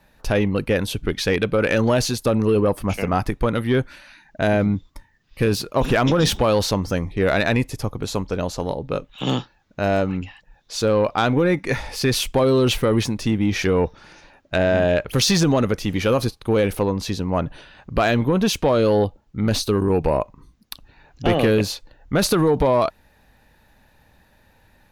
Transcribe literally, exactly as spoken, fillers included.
time like getting super excited about it unless it's done really well from a sure. thematic point of view. Um, because okay, I'm going to spoil something here. I, I need to talk about something else a little bit. Um, so I'm going to say spoilers for a recent T V show. Uh, for season one of a T V show. I don't have to go any further on season one, but I'm going to spoil Mister Robot because oh, okay. Mister Robot